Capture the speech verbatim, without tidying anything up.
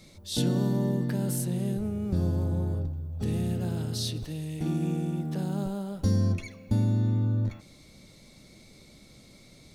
消火栓を照らしていた